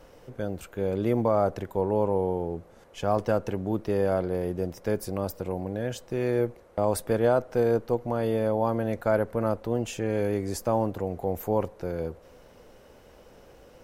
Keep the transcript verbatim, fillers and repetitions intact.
Pentru că limba, tricolorul și alte atribute ale identității noastre românești au speriat tocmai oamenii care până atunci existau într-un confort